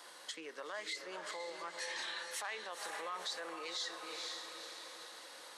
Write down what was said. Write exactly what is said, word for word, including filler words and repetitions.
via de livestream volgen. Fijn dat er belangstelling is.